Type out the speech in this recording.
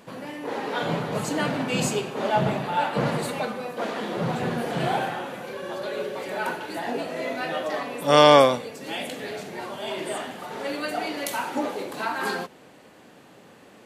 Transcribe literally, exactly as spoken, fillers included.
Pag sinabing basic, wala pa yung mga. Kasi pag... Oo.